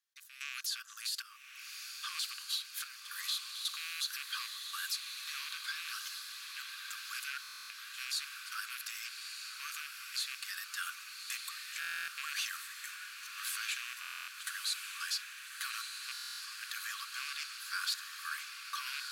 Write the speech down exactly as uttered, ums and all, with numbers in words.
It suddenly stopped. Hospitals, factories, schools, and power plants, they all depend on you. The weather, emergency, time of day, we're the ones who get it done. At Grainger, we're here for you. Professional industrial supplies. Come on. Availability, fast delivery. Call